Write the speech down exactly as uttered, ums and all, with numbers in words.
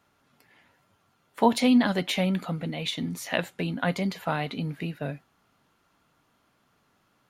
Fourteen other chain combinations have been identified in vivo.